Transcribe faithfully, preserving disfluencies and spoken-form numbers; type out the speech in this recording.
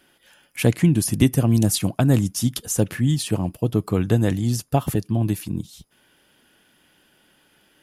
Chacune de ces déterminations analytiques s'appuie sur un protocole d'analyse parfaitement défini.